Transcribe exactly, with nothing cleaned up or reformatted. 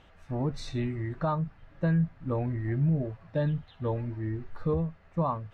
弗其鱼纲灯笼鱼目灯笼鱼科状